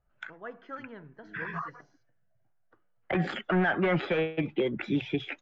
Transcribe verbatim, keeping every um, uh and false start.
Well, why are you killing him? That's racist. I'm not gonna say it's good because he's just